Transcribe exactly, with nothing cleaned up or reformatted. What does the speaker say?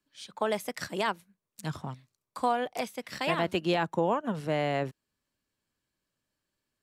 שכל עסק חייב. נכון. כל עסק חייב. באמת הגיעה הקורונה ו...